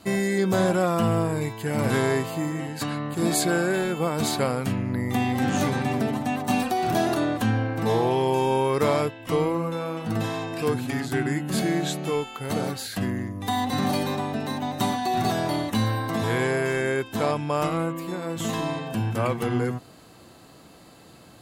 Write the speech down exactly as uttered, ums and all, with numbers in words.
ημεράκια έχεις και σε βασανίζουν. Τώρα, τώρα το έχεις ρίξει στο κρασί και τα μάτια σου τα βλέπω